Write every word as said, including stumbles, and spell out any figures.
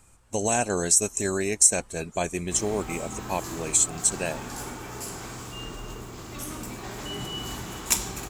The latter is the theory accepted by the majority of the population today.